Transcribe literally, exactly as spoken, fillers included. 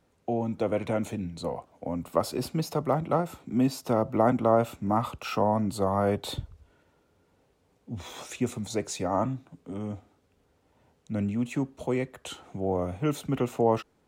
Und da werdet ihr ihn finden. So, und was ist Mister Blind Life? Mister Blind Life macht schon seit vier, fünf, sechs Jahren äh, ein YouTube-Projekt, wo er Hilfsmittel forscht.